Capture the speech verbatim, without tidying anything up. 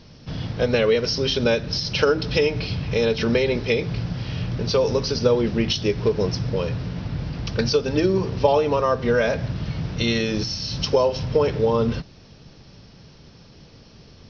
And there we have a solution that's turned pink and it's remaining pink, and so it looks as though we've reached the equivalence point. And so the new volume on our burette is twelve point one